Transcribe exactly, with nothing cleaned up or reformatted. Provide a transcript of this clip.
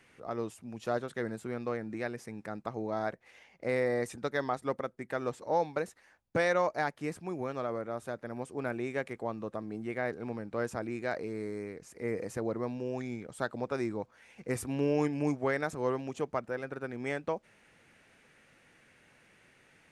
A los muchachos que vienen subiendo hoy en día les encanta jugar. Eh, siento que más lo practican los hombres, pero aquí es muy bueno, la verdad. O sea, tenemos una liga que cuando también llega el momento de esa liga eh, s- eh, se vuelve muy, o sea, ¿cómo te digo? Es muy, muy buena, se vuelve mucho parte del entretenimiento.